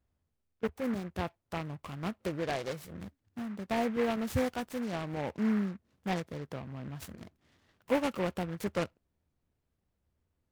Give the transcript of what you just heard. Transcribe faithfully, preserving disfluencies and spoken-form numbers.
ろくねん経ったのかなってぐらいですね。なんでだいぶあの生活にはもう、うん、慣れてるとは思いますね。語学は多分ちょっと